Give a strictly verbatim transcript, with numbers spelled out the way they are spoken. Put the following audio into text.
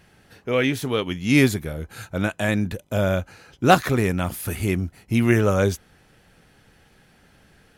who I used to work with years ago, and and uh, luckily enough for him, he realised